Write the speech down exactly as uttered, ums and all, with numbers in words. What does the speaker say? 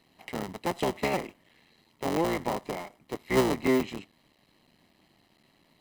term, but that's okay. Don't worry about that. The feeler gauge is